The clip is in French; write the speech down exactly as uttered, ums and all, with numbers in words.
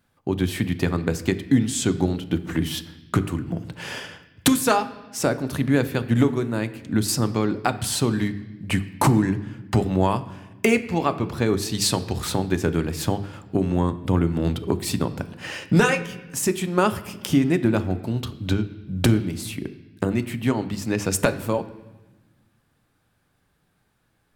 au-dessus du terrain de basket une seconde de plus que tout le monde. Tout ça, ça a contribué à faire du logo Nike le symbole absolu du cool pour moi et pour à peu près aussi cent pour cent des adolescents, au moins dans le monde occidental. Nike, c'est une marque qui est née de la rencontre de deux messieurs. Un étudiant en business à Stanford,